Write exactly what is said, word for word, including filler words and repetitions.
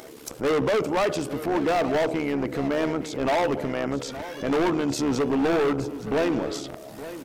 They were both righteous before God, walking in the commandments, in all the commandments and ordinances of the Lord, blameless.